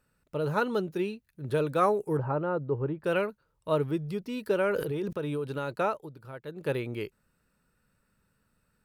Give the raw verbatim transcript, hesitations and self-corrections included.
प्रधानमंत्री जलगांव उढ़ाना दोहरीकरण और विद्युतीकरण रेल परियोजना का उद्घाटन करेंगे।